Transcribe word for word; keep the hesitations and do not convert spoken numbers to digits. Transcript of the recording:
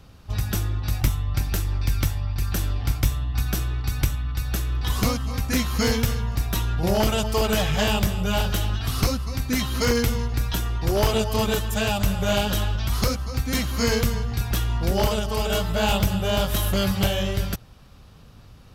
sjuttiosju, året då det hände. Sjuttiosju, året då det tände. Sjuttiosju, året då det vände för mig.